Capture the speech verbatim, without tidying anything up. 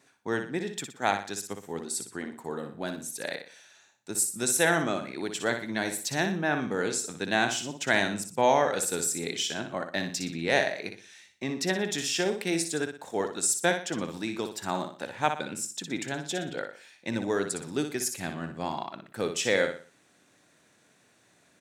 were admitted to practice before the Supreme Court on Wednesday. The, the ceremony, which recognized ten members of the National Trans Bar Association, or N T B A, intended to showcase to the court the spectrum of legal talent that happens to be transgender, in the words of Lucas Cameron Vaughn, co-chair